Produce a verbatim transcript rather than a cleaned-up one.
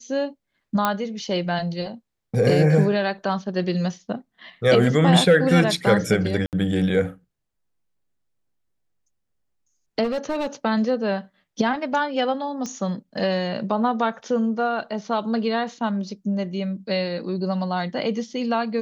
nadir bir şey bence. Ee, Ee, kıvırarak dans edebilmesi. Ya Elif uygun bir bayağı şarkı kıvırarak dans ediyor. çıkartabilir gibi geliyor. Evet evet bence de. Yani ben yalan olmasın e, bana baktığında hesabıma girersen müzik dinlediğim e, uygulamalarda Edis'i illa